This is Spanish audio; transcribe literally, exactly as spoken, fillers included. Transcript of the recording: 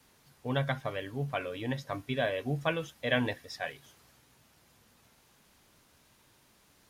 Una caza del búfalo y una estampida de búfalos eran necesarios.